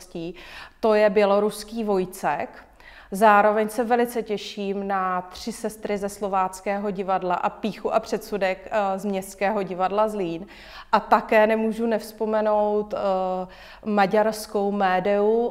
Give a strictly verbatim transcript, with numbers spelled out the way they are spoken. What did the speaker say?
to je běloruský Vojcek. Zároveň se velice těším na Tři sestry ze Slováckého divadla a Pýchu a předsudek z Městského divadla Zlín. A také nemůžu nevzpomenout maďarskou Médeu